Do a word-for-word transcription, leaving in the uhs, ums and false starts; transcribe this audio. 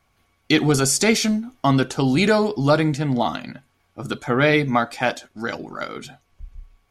It was a station on the Toledo-Ludington line of the Pere Marquette Railroad.